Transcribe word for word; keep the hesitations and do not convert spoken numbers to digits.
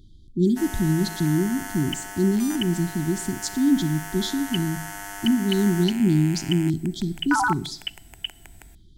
One of the players Johnny Hopkins, and the other was a heavy-set stranger with bushy hair and round red nose and mutton-chopped whiskers.